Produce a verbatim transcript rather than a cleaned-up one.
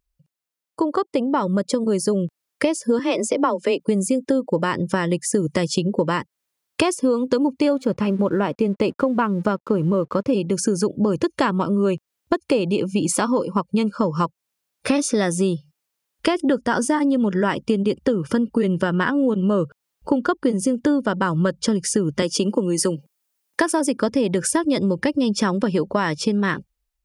Cung cấp tính bảo mật cho người dùng. Cash hứa hẹn sẽ bảo vệ quyền riêng tư của bạn và lịch sử tài chính của bạn. Cash hướng tới mục tiêu trở thành một loại tiền tệ công bằng và cởi mở có thể được sử dụng bởi tất cả mọi người, bất kể địa vị xã hội hoặc nhân khẩu học. Cash là gì? Cash được tạo ra như một loại tiền điện tử phân quyền và mã nguồn mở, cung cấp quyền riêng tư và bảo mật cho lịch sử tài chính của người dùng. Các giao dịch có thể được xác nhận một cách nhanh chóng và hiệu quả trên mạng.